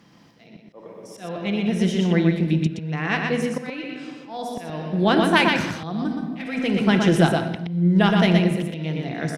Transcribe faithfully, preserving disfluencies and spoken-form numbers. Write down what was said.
So any position where you can be doing that is great. Also, once I come, everything clenches up. Nothing is getting in there. So